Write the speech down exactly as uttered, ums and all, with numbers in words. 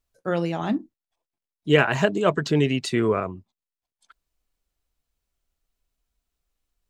early on? Yeah, I had the opportunity to um,